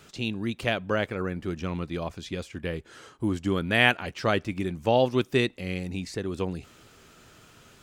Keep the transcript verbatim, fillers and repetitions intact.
recap bracket. I ran into a gentleman at the office yesterday who was doing that. I tried to get involved with it, and he said it was only